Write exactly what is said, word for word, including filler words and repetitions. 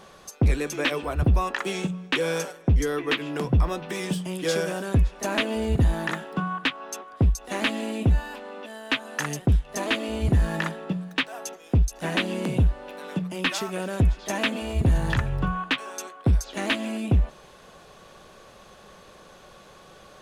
Girl, it better wind up on me, yeah. You already know I'm a beast, ain't yeah. Ain't you gonna die me, nah, die me, die me, nah, die me. Ain't you gonna die me, nah, die me.